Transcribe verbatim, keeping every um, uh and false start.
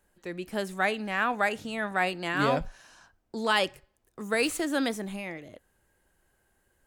Because right now, right here and right now, yeah. like, racism is inherited.